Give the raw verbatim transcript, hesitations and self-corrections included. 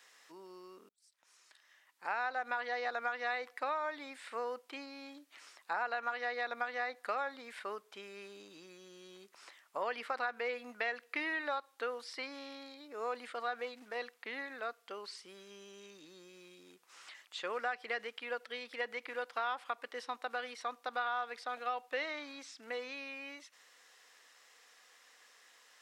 À la mariaille, à la mariaille, colifoti. À la mariaille, à la mariaille, colifoti. Oh, il faudra bien une belle culotte aussi. Oh, il faudra bien une belle culotte aussi. Chola qu'il a des culotteries, qu'il a des culotteras, frappez sans tabari, sans tabara, avec son grand pays, mais